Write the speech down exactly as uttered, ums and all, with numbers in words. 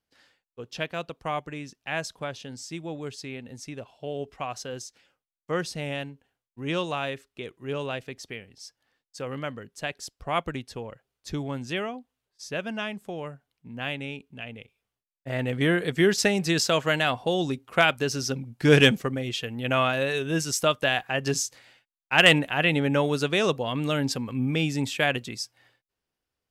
Go check out the properties, ask questions, see what we're seeing, and see the whole process firsthand, real life, get real life experience. So remember, text Property Tour two one zero, seven nine four, nine eight nine eight. And if you're if you're saying to yourself right now, holy crap, this is some good information. You know, I, this is stuff that I just I didn't I didn't even know was available. I'm learning some amazing strategies.